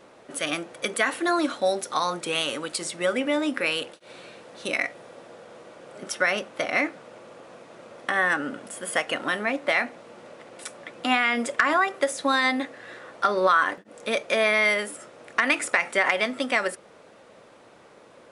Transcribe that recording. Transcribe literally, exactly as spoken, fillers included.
And it definitely holds all day, which is really, really great. Here, it's right there. Um, it's the second one right there. And I like this one a lot. It is unexpected. I didn't think I was